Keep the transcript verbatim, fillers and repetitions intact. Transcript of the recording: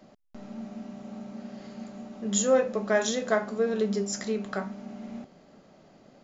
джой покажи как выглядит скрипка